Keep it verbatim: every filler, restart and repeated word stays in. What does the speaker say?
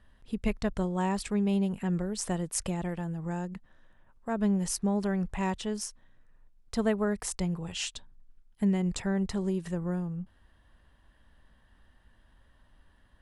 He picked up the last remaining embers that had scattered on the rug, rubbing the smoldering patches till they were extinguished, and then turned to leave the room.